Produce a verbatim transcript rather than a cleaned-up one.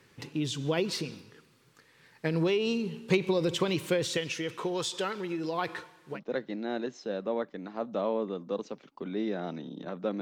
is waiting. And we, people of the twenty-first century, of course, don't really like waiting. قلت لك إنها لسه يا دوبك إن هبدأ أول الدراسة في الكلية، يعني هبدأ